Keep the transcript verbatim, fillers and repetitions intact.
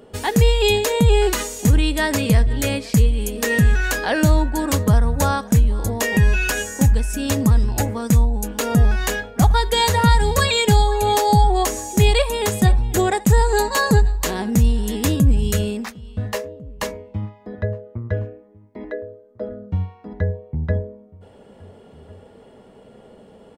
أمين ورجالي أغلشي ألو قربر واقيو وقسي من أبدو لقد هروينو مرهسة قرطة أمين